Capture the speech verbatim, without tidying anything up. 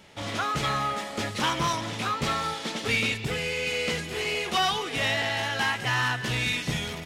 Come on, come on, come on, please, please me, oh yeah, like I please you.